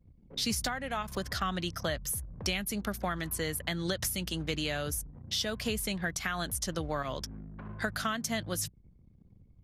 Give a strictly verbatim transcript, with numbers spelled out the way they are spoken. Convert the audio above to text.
She started off with comedy clips, dancing performances, and lip-syncing videos, showcasing her talents to the world. Her content was